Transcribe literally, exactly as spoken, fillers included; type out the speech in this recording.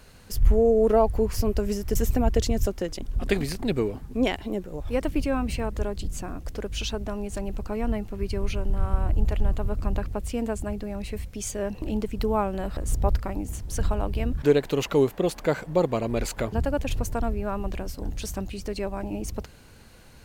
Z pół roku są to wizyty systematycznie co tydzień. A tych wizyt nie było? Nie, nie było. Ja dowiedziałam się od rodzica, który przyszedł do mnie zaniepokojony i powiedział, że na internetowych kontach pacjenta znajdują się wpisy indywidualnych spotkań z psychologiem. Dyrektor szkoły w Prostkach Barbara Merska. Dlatego też postanowiłam od razu przystąpić do działania i spotkać